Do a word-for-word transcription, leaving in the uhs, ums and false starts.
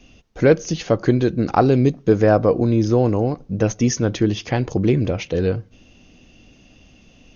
Plötzlich verkündeten alle Mitbewerber unisono, dass dies natürlich kein Problem darstelle.